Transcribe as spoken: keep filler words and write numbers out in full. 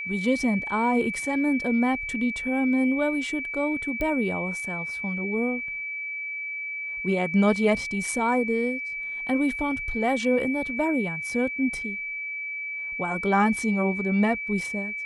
Bridget and I examined a map to determine where we should go to bury ourselves from the world. We had not yet decided, and we found pleasure in that very uncertainty. While glancing over the map, we said,